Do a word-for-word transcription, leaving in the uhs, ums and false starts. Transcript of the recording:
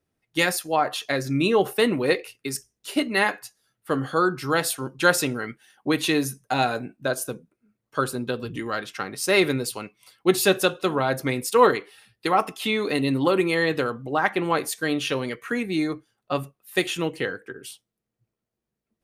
guest watch as Neil Fenwick is kidnapped from her dress dressing room, which is uh, that's the person Dudley Do-Right is trying to save in this one, which sets up the ride's main story. Throughout the queue and in the loading area, there are black and white screens showing a preview of fictional characters.